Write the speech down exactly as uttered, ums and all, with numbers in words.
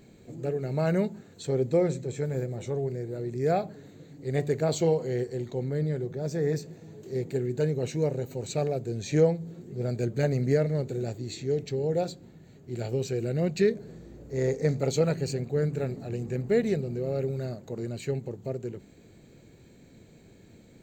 dar una mano, sobre todo en situaciones de mayor vulnerabilidad. En este caso, eh, el convenio lo que hace es eh, que el británico ayuda a reforzar la atención durante el plan invierno entre las dieciocho horas y las doce de la noche, eh, en personas que se encuentran a la intemperie, en donde va a haber una coordinación por parte de los